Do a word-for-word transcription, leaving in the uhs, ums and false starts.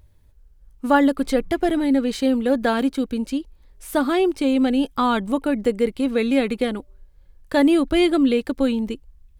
వాళ్లకు చట్టపరమైన విషయంలో దారి చూపించి, సహాయం చేయమని ఆ అడ్వొకేట్ దగ్గరకి వెళ్లి అడిగాను, కానీ ఉపయోగం లేకపోయింది.